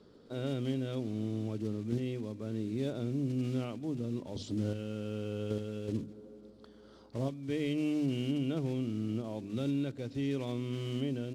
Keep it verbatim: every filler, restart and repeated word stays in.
آمنا واجنبني وبني أن نعبد الأصنام رب إنهن أضللن كثيرا من